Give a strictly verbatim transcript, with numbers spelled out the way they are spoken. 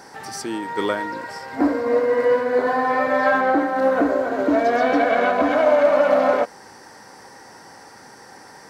To see the lens.